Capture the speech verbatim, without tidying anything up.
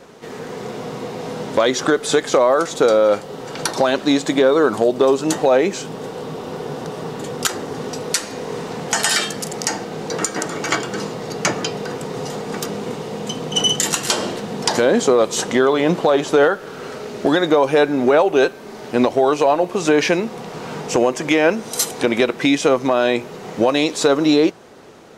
Vice grip six R's to clamp these together and hold those in place. Okay, so that's securely in place there. We're going to go ahead and weld it in the horizontal position. So once again, going to get a piece of my one eighth seventy-eight